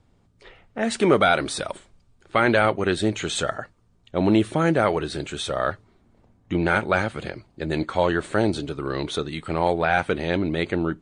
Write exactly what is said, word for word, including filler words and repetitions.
Ask him about himself. Find out what his interests are. And when you find out what his interests are, do not laugh at him, and then call your friends into the room so that you can all laugh at him and make him re-